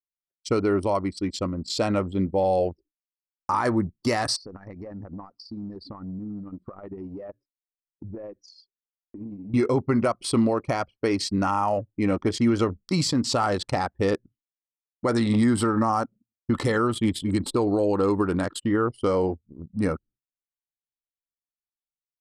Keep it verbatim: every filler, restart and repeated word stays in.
So there's obviously some incentives involved. I would guess, and I again have not seen this on Noon on Friday yet, that you opened up some more cap space now, you know, because he was a decent sized cap hit. Whether you use it or not, who cares? You, you can still roll it over to next year. So, you know,